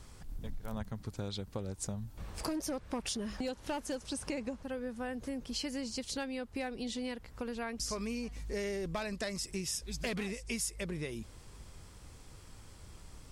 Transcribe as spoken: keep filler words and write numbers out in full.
Jak gra na komputerze, polecam. W końcu odpocznę. I od pracy, od wszystkiego. Robię walentynki, siedzę z dziewczynami, opiłam inżynierkę koleżanki. For me, uh, Valentine's is every, is every day.